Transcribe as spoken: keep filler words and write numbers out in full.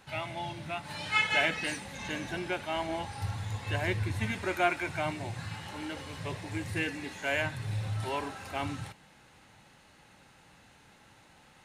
काम हो उनका, चाहे पेंशन का काम हो, चाहे किसी भी प्रकार का काम हो, उनने बखूबी से निपटाया और काम